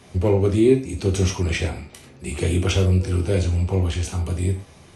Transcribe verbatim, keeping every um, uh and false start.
Un poble petit i tots els coneixem. I que hagi passat un tiroteig amb un poble així tan petit